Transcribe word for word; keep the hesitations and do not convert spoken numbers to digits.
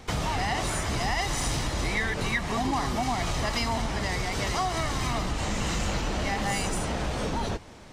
Yes, yes. Do your, do your boo. One more, one more. That thing over there. Yeah, I get it. Oh, no, no, no. Yeah, nice.